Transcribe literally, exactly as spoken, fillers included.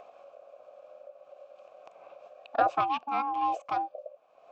Алфавит на английском.